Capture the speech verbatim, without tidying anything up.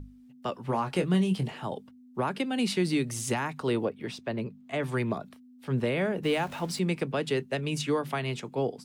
But Rocket Money can help. Rocket Money shows you exactly what you're spending every month. From there, the app helps you make a budget that meets your financial goals.